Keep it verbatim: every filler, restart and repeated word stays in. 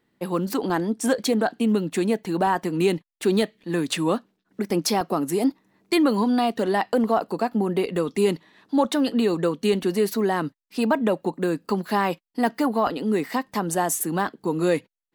Huấn dụ ngắn dựa trên đoạn tin mừng Chúa Nhật thứ ba thường niên, Chúa Nhật lời Chúa, được Thánh Cha quảng diễn. Tin mừng hôm nay thuật lại ơn gọi của các môn đệ đầu tiên. Một trong những điều đầu tiên Chúa Giêsu làm khi bắt đầu cuộc đời công khai là kêu gọi những người khác tham gia sứ mạng của Người.